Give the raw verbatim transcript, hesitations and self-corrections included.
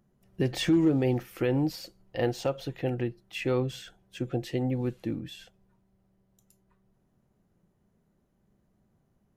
The two remained friends and subsequently chose to continue with Deuce.